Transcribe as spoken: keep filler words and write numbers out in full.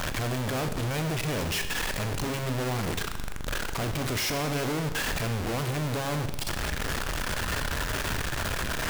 having got behind the hedge and putting in the light. I took a shot at him and brought him down